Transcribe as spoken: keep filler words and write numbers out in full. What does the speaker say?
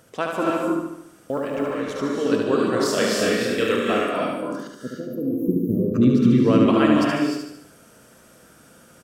Platform or enterprise Drupal and WordPress sites like any other platform needs to be run behind the scenes.